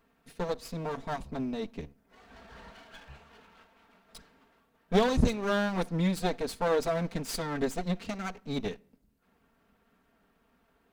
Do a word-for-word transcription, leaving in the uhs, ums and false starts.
Philip Seymour Hoffman naked. The only thing wrong with music, as far as I'm concerned, is that you cannot eat it.